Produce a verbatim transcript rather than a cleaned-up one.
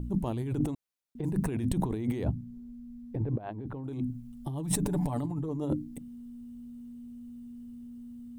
പലയിടത്തും എൻ്റെ ക്രെഡിറ്റ് കുറയുകയാണ്. എൻ്റെ ബാങ്ക് അക്കൗണ്ടിൽ ആവശ്യത്തിന് പണമുണ്ടോ എന്ന്